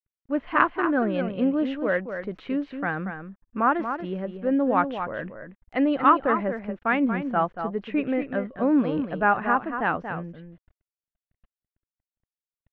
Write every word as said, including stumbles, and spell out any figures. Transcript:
With half a million English words to choose from, modesty has been the watchword, and the author has confined himself to the treatment of only about half a thousand.